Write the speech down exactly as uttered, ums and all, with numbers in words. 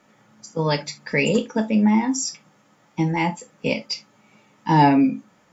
Select Create Clipping Mask, and that's it. Um,